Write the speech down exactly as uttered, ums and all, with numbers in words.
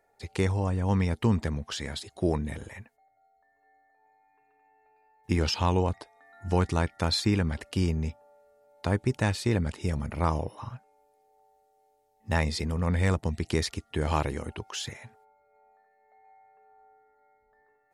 se kehoa ja omia tuntemuksiasi kuunnellen. Jos haluat, voit laittaa silmät kiinni tai pitää silmät hieman raollaan. Näin sinun on helpompi keskittyä harjoitukseen.